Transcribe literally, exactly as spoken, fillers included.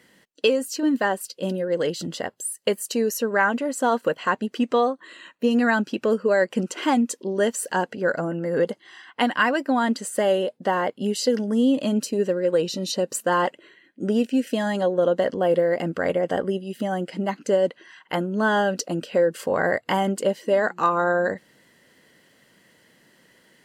is to invest in your relationships. It's to surround yourself with happy people. Being around people who are content lifts up your own mood. And I would go on to say that you should lean into the relationships that leave you feeling a little bit lighter and brighter, that leave you feeling connected and loved and cared for. And if there are